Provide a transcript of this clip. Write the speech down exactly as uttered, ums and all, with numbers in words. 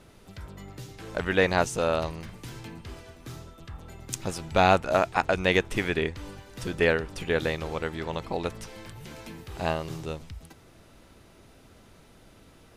Every lane has um has a bad uh, a negativity to their to their lane, or whatever you want to call it, and uh,